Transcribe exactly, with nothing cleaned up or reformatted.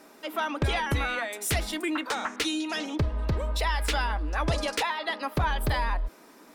From a camera, said she bring the key money. Shots from, now what you call that no false start.